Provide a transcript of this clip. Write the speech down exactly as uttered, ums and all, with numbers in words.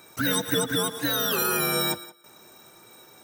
Pew, pew, pew, pew.